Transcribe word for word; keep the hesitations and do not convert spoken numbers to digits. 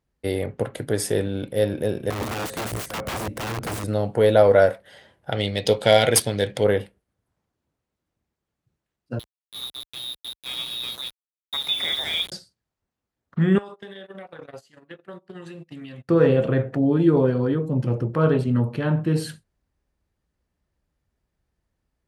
eh, porque pues el, el, el, el niño se se está capacitando, entonces no puede elaborar. A mí me toca responder por él. No tener una relación, de pronto un sentimiento de repudio o de odio contra tu padre, sino que antes